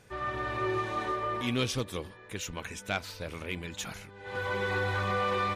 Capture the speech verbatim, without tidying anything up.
Y no es otro que Su Majestad el Rey Melchor.